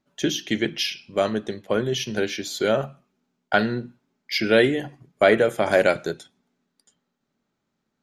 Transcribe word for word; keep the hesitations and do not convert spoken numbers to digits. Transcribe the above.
Tyszkiewicz war mit dem polnischen Regisseur Andrzej Wajda verheiratet.